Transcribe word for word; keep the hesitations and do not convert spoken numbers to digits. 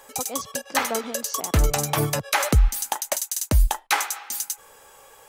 pakai speaker dan handset.